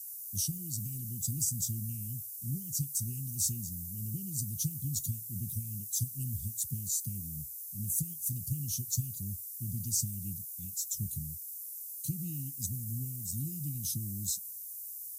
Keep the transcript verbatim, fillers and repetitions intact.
The show is available to listen to now and right up to the end of the season, when the winners of the Champions Cup will be crowned at Tottenham Hotspur Stadium, and the fight for the Premiership title will be decided at Twickenham. Q B E is one of the world's leading insurers